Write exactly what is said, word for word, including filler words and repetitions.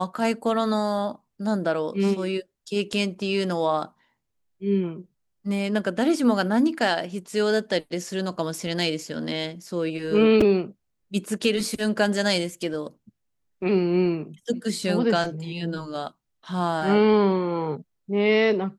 若い頃の、なんだろう、そううん、いう経験っていうのは、うん。ね、なんか誰しもが何か必要だったりするのかもしれないですよね。そうういうん、見つける瞬間じゃないですけど、うん、うん。気づく瞬そうです間っていうね。のが。うはい。ん。ねえ、な、